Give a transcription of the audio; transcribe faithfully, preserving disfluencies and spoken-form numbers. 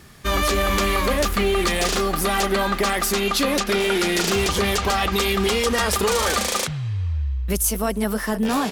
Все мы в эфире, клуб взорвем как Си четыре. Диджей, подними настрой, ведь сегодня выходной.